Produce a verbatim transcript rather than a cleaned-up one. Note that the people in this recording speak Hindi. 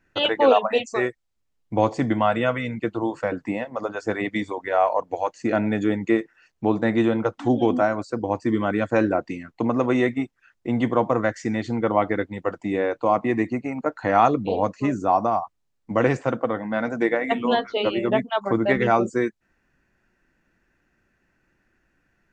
खतरे के बिल्कुल अलावा बिल्कुल। इनसे बहुत सी बीमारियां भी इनके थ्रू फैलती हैं, मतलब जैसे रेबीज हो गया और बहुत सी अन्य जो इनके बोलते हैं कि जो इनका थूक हम्म। होता है उससे बहुत सी बीमारियां फैल जाती हैं। तो मतलब वही है कि इनकी प्रॉपर वैक्सीनेशन करवा के रखनी पड़ती है। तो आप ये देखिए कि इनका ख्याल बहुत ही बिल्कुल ज्यादा बड़े स्तर पर रख मैंने तो देखा है कि रखना लोग कभी चाहिए, कभी रखना खुद पड़ता है के ख्याल बिल्कुल। से